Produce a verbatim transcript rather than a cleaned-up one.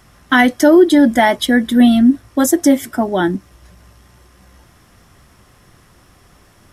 I told you that your dream was a difficult one.